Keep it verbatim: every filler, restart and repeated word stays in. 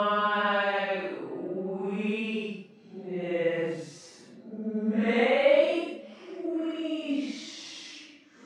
My weakness make me